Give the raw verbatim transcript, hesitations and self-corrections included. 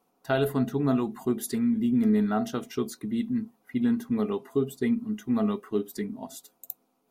Teile von Tungerloh-Pröbsting liegen in den Landschaftsschutzgebieten Vielen-Tungerloh-Pröbsting und Tungerloh-Pröbsting Ost.